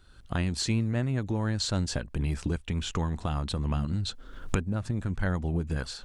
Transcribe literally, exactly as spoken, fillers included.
I have seen many a glorious sunset beneath lifting storm clouds on the mountains, but nothing comparable with this.